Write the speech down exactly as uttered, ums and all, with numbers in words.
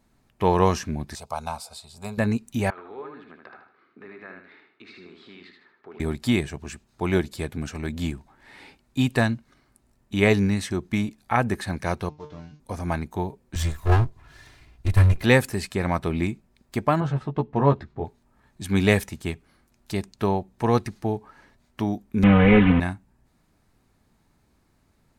το ορόσημο της Επανάστασης. Δεν ήταν οι αγώνες μετά, δεν ήταν οι συνεχείς πολιορκίες όπως η πολιορκία του Μεσολογγίου. Ήταν οι Έλληνες οι οποίοι άντεξαν κάτω από τον Οθωμανικό ζυγό, ήταν οι κλέφτες και οι αρματολοί, και πάνω σε αυτό το πρότυπο σμιλεύτηκε και το πρότυπο του νεοέλληνα